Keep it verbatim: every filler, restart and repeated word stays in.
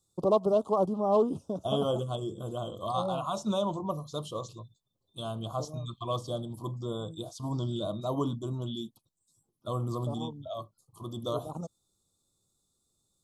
البطولات بتاعتكم قديمه قوي. ايوه دي حقيقة دي حقيقة، انا اه. حاسس ان هي المفروض ما تحسبش اصلا. يعني حاسس ان اه. خلاص يعني المفروض يحسبوه من ال- من اول البريمير ليج، من اول النظام الجديد آه. بقى المفروض يبداوا يبقى يحسبوا. احنا